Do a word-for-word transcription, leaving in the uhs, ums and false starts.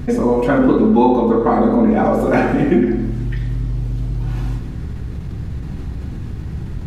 So I'm trying to put the bulk of the product on the outside.